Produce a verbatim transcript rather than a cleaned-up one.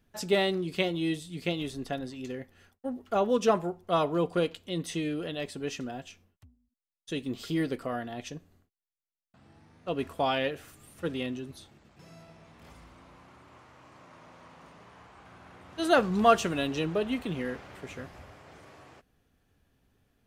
again, you can't use you can't use antennas either. Uh, we'll jump uh, real quick into an exhibition match, so you can hear the car in action. It'll be quiet for the engines. Doesn't have much of an engine, but you can hear it for sure.